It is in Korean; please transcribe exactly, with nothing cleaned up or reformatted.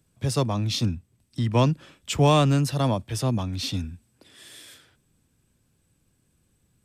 앞에서 망신. 이 번 좋아하는 사람 앞에서 망신.